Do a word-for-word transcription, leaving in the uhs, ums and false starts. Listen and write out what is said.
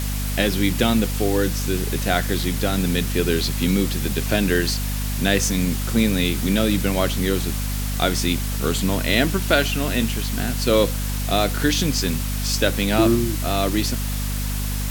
as we've done the forwards, the attackers, we've done the midfielders, if you move to the defenders nice and cleanly, we know you've been watching the Euros with obviously personal and professional interest, Matt. So uh, Christensen stepping up uh, recently.